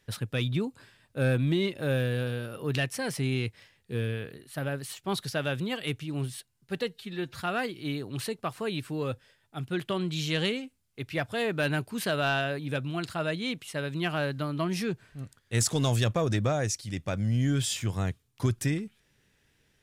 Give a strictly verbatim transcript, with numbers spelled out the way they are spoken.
ça serait pas idiot. Euh, mais euh, au-delà de ça, c'est, euh, ça va, je pense que ça va venir. Et puis, on, peut-être qu'il le travaille et on sait que parfois, il faut un peu le temps de digérer. Et puis après, bah, d'un coup, ça va, il va moins le travailler et puis ça va venir dans, dans le jeu. Est-ce qu'on n'en revient pas au débat ? Est-ce qu'il n'est pas mieux sur un côté